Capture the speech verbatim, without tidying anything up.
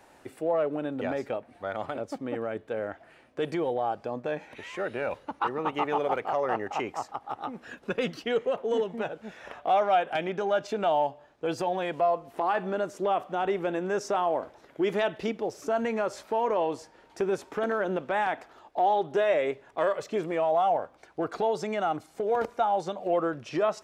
Before I went into yes. makeup. Right on. That's me right there. They do a lot, don't they? They sure do. They really give you a little bit of color in your cheeks. Thank you, a little bit. All right, I need to let you know, there's only about five minutes left, not even in this hour. We've had people sending us photos to this printer in the back all day, or excuse me, all hour. We're closing in on four thousand ordered just